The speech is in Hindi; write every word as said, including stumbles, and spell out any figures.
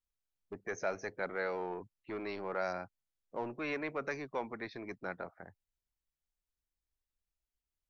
इतने साल से कर रहे हो, क्यों नहीं हो रहा। और उनको ये नहीं पता कि कंपटीशन कितना टफ है।